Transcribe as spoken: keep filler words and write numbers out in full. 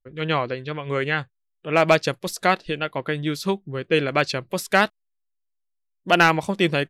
nhỏ nhỏ dành cho mọi người nha. Đó là Ba Chấm Podcast hiện đã có kênh YouTube với tên là Ba Chấm Podcast. Bạn nào mà không tìm thấy